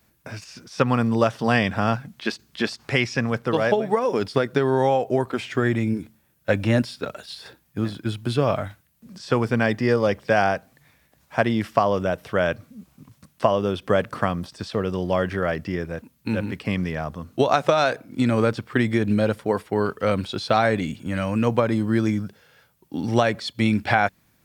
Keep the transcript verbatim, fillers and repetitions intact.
Someone in the left lane, huh? Just just pacing with the, the right whole lane? row. It's like they were all orchestrating against us. It was it was bizarre. So with an idea like that, how do you follow that thread? Follow those breadcrumbs to sort of the larger idea that, mm-hmm. that became the album? Well, I thought, you know, that's a pretty good metaphor for um, society. You know, nobody really likes being passed